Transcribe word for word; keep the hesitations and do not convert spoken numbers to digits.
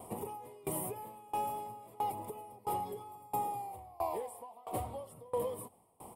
Esse forró tá gostoso.